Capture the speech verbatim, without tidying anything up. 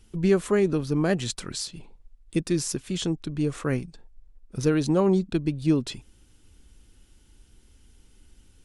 Be afraid of the magistracy. It is sufficient to be afraid. There is no need to be guilty.